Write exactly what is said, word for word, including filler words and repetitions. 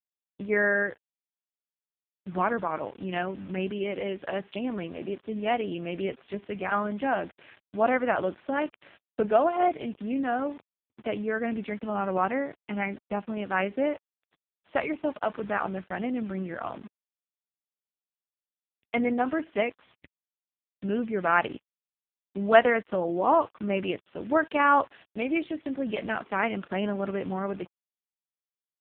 your water bottle. You know, maybe it is a Stanley, maybe it's a Yeti, maybe it's just a gallon jug, whatever that looks like. So go ahead, and if you know that you're going to be drinking a lot of water, and I definitely advise it, set yourself up with that on the front end and bring your own. And then number six, move your body. Whether it's a walk, maybe it's a workout, maybe it's just simply getting outside and playing a little bit more with the